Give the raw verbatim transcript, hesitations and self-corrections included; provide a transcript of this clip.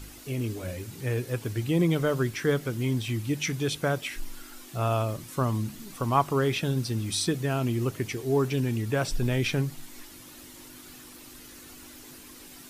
anyway. At, at the beginning of every trip, it means you get your dispatch uh, from, from operations, and you sit down and you look at your origin and your destination.